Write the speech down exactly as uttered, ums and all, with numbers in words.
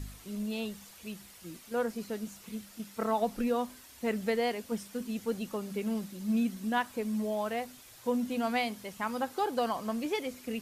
i miei iscritti, loro si sono iscritti proprio per vedere questo tipo di contenuti. Midna che muore continuamente, siamo d'accordo o no? Non vi siete iscritti